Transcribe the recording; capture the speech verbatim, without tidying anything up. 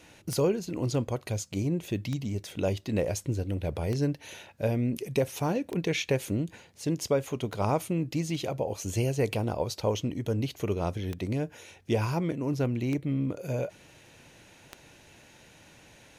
soll es in unserem Podcast gehen, für die, die jetzt vielleicht in der ersten Sendung dabei sind. Ähm, der Falk und der Steffen sind zwei Fotografen, die sich aber auch sehr, sehr gerne austauschen über nicht fotografische Dinge. Wir haben in unserem Leben äh,